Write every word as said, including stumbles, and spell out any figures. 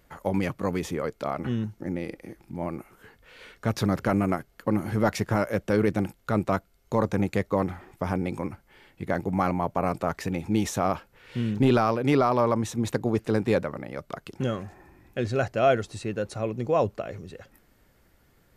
omia provisioitaan, mm. niin mä oon katsonut, että kannan, on hyväksi, että yritän kantaa korteni kekoon vähän niin kuin ikään kuin maailmaa parantaakseni niissä, mm. niillä, niillä aloilla, missä, mistä kuvittelen tietäväni jotakin. Joo. Eli se lähtee aidosti siitä, että sä haluat niin kuin auttaa ihmisiä.